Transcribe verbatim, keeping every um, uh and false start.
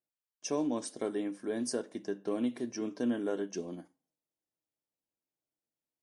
Ciò mostra le influenze architettoniche giunte nella regione.